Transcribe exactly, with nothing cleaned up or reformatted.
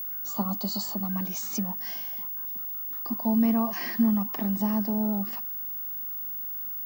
Stanotte sono stata malissimo. Cocomero, non ho pranzato, ho fatto